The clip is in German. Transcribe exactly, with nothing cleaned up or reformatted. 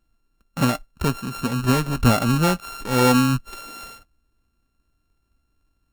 Ja, das ist ein sehr guter Ansatz. Ähm,